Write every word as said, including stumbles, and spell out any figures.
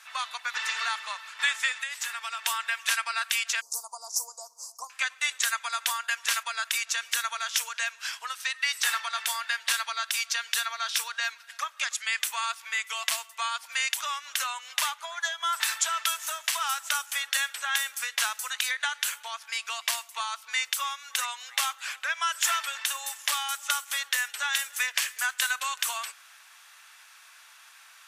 Back up everything lock up. This is the General upon them, General teach them, General show them. Come get the General upon them, General teach them, General show them. Wanna see the General upon them, General teach them, General show them. Come catch me, pass me, go up, pass me, come down. Back out them a travel so fast, I feed them time fit up. Wanna hear that? Pass me, go up, pass me, come down. Back them a travel too fast, I feed them time fit. Not tell about come.